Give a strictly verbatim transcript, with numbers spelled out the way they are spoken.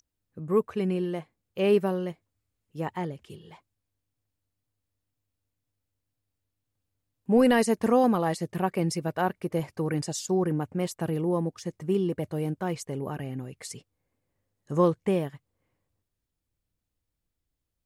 Brooklynille, Eivalle ja Alekille. Muinaiset roomalaiset rakensivat arkkitehtuurinsa suurimmat mestariluomukset villipetojen taisteluareenoiksi. Voltaire,